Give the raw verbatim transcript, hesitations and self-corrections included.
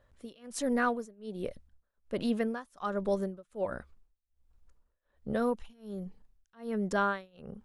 The answer now was immediate, but even less audible than before. No pain. I am dying.